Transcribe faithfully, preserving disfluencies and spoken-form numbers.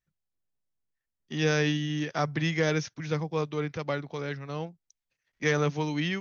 E aí a briga era se podia usar calculadora em trabalho do colégio ou não. E aí ela evoluiu